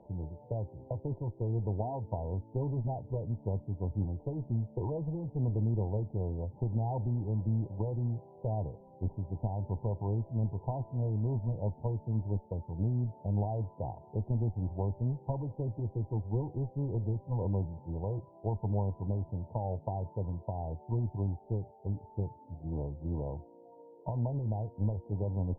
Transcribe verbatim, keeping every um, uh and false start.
of the statue. Officials say that the wildfire still does not threaten structures or human safety, but residents in the Bonito Lake area should now be in the ready status. This is the time for preparation and precautionary movement of persons with special needs and livestock. If conditions worsen, public safety officials will issue additional emergency alerts, or for more information, call five seven five, three three six, eight six zero zero. On Monday night, New Mexico Governor